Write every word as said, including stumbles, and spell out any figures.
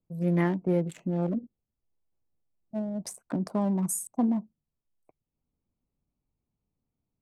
yine diye düşünüyorum. Eee, bir sıkıntı olmaz. Tamam.